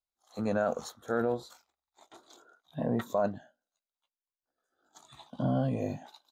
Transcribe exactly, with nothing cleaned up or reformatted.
hanging out with some turtles. That'd be fun. Oh, yeah.